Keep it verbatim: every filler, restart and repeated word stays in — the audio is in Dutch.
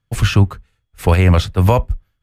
verzoek. Voorheen was het de W A P.